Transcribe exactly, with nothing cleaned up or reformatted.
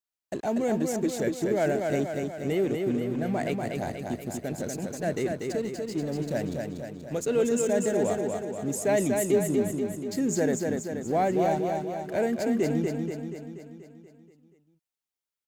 Al'amuran da suka shafi wuraren aiki na yau da kullum na ma'aikata da ke fuskanta sun haɗa da rikice-rikice na mutane, matsalolin sadarwa, misali tsegumi, cin zarafi, wariya, ƙarancin dalili.